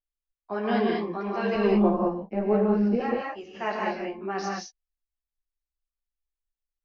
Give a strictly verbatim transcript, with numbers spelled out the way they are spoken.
Honen ondorioetako eboluzioa izarren masa